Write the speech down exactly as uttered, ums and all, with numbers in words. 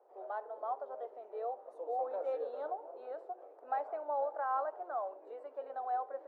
O Magno Malta já defendeu o interino, isso, mas tem uma outra ala que não. Dizem que ele não é o prefeito.